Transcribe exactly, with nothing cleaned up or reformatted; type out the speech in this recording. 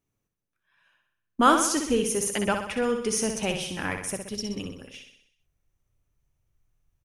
Master thesis and doctoral dissertation are accepted in English.